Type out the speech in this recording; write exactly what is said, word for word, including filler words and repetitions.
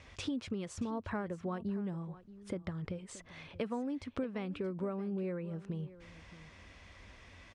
"Teach me a small part of what you know," said Dantes, "if only to prevent your growing weary of me."